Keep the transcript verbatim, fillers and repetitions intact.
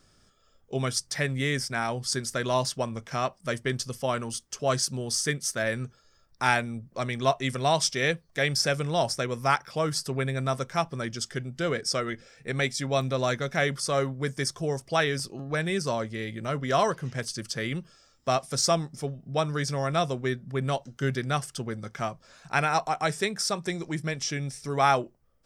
almost ten years now since they last won the Cup. They've been to the finals twice more since then. And, I mean, even last year, Game seven lost. They were that close to winning another Cup and they just couldn't do it. So it makes you wonder, like, okay, so with this core of players, when is our year? You know, we are a competitive team, but for some, for one reason or another, we're, we're not good enough to win the Cup. And I, I think something that we've mentioned throughout